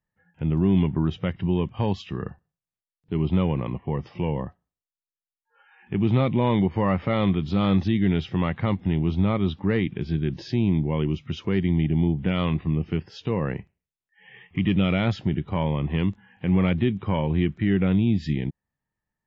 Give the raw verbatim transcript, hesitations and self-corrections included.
and the room of a respectable upholsterer. There was no one on the fourth floor. It was not long before I found that Zahn's eagerness for my company was not as great as it had seemed while he was persuading me to move down from the fifth story. He did not ask me to call on him, and when I did call he appeared uneasy and